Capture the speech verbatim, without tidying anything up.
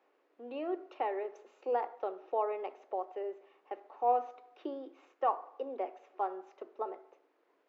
New tariffs slapped on foreign exporters have caused key stock index funds to plummet.